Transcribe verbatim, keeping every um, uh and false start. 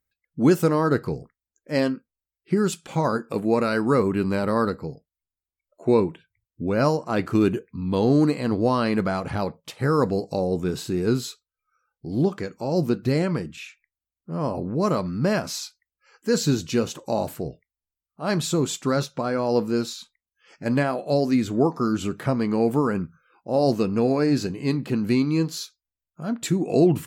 with an article, and here's part of what I wrote in that article. Quote, "Well, I could moan and whine about how terrible all this is. Look at all the damage. Oh, what a mess. This is just awful. I'm so stressed by all of this. And now all these workers are coming over and all the noise and inconvenience. I'm too old